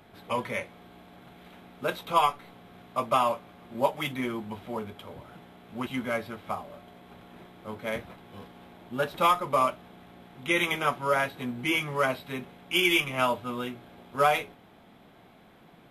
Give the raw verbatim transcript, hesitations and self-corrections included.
Okay, let's talk about what we do before the tour, which you guys have followed. Okay? Let's talk about getting enough rest and being rested, eating healthily, right?